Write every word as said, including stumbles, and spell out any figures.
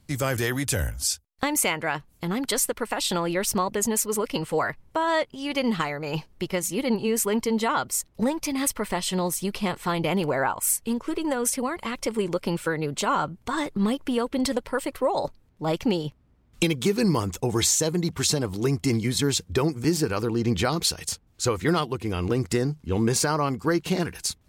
fifty-five day returns. I'm Sandra, and I'm just the professional your small business was looking for. But you didn't hire me because you didn't use LinkedIn Jobs. LinkedIn has professionals you can't find anywhere else, including those who aren't actively looking for a new job, but might be open to the perfect role, like me. In a given month, over seventy percent of LinkedIn users don't visit other leading job sites. So if you're not looking on LinkedIn, you'll miss out on great candidates